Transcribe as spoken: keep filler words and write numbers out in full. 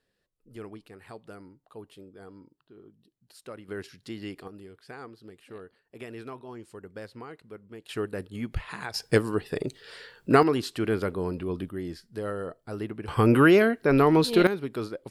you know, we can help them, coaching them to study very strategic on the exams, make sure, again, it's not going for the best mark, but make sure that you pass everything. Normally, students that go on dual degrees, they're a little bit hungrier than normal students yeah. because